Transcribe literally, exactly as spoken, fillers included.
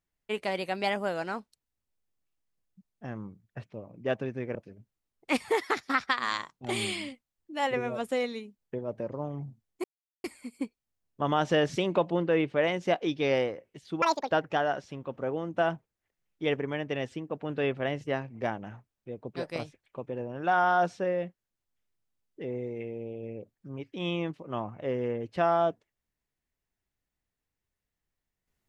Erika, debería cambiar el juego, ¿no? Em, esto, ya te estoy gratuito. Em, Dale, me priva- pasé el link. Private room. Vamos a hacer cinco puntos de diferencia y que suba mitad cada cinco preguntas. Y el primero en tener cinco puntos de diferencia gana. Voy a copiar, Ok. pas- copiar el enlace. Eh, Meet info, no, eh, chat.